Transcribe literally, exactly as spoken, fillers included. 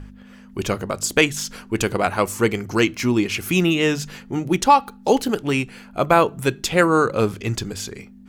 We talk about space, we talk about how friggin' great Julia Schifini is, we talk, ultimately, about the terror of intimacy.